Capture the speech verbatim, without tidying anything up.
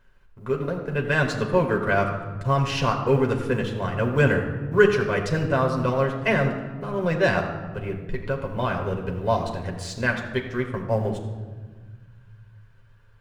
Good length in advance of the poker craft, Tom shot over the finish line, a winner, richer by ten thousand dollars, and not only that, but he had picked up a mile that had been lost and had snatched victory from almost